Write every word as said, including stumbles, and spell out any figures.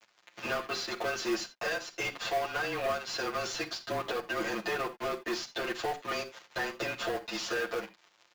Number sequence is S eight four nine one seven six two W and date of birth is twenty-fourth May nineteen forty-seven.